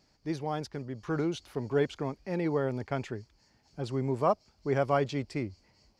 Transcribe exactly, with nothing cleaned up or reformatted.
These wines can be produced from grapes grown anywhere in the country. As we move up, we have I G T,